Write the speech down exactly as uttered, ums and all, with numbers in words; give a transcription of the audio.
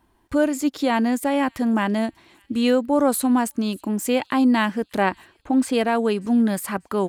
फोर जिखियानो जायाथों मानो, बियो बर' समाजनि गंसे आइना होत्रा फंसे रावै बुंनो साबगौ।